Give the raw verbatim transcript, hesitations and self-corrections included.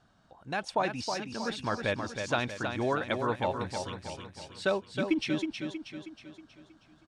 And that's why the Sleep Number smart bed was designed for your ever-evolving sleep needs. So you can choose, choose, choose, choose, choose, choose, choose.